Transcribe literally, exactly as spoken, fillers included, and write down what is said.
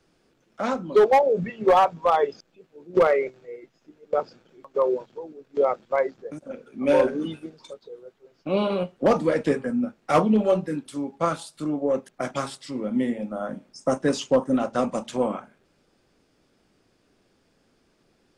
Um, so what would be your advice to people who are in a similar situation? What would you advise them uh, about leaving such a reference? Mm, what do I tell them? I wouldn't want them to pass through what I passed through. I mean, I started squatting at abattoir.